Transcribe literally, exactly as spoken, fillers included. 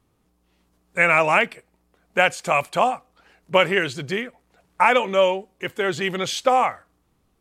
And I like it. That's tough talk. But here's the deal. I don't know if there's even a star